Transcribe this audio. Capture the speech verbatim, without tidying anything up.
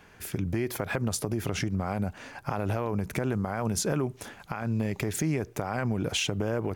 في البيت، فنحب نستضيف رشيد معانا على الهواء ونتكلم معاه ونسأله عن كيفية تعامل الشباب